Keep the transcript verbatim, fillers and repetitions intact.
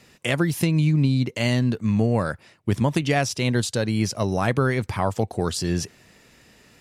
everything you need and more. With Monthly Jazz Standard Studies, a library of powerful courses,